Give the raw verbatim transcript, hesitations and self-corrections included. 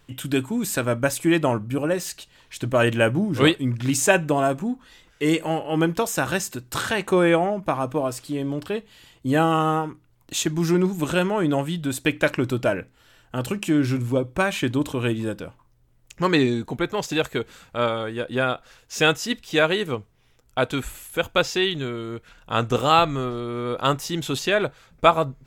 Et tout d'un coup, ça va basculer dans le burlesque. Je te parlais de la boue, genre oui. une glissade dans la boue. Et en, en même temps, ça reste très cohérent par rapport à ce qui est montré. Il y a un, chez Bujonou vraiment une envie de spectacle total. Un truc que je ne vois pas chez d'autres réalisateurs. Non, mais complètement. C'est-à-dire que euh, y a, y a... c'est un type qui arrive à te faire passer une, un drame euh, intime, social, par,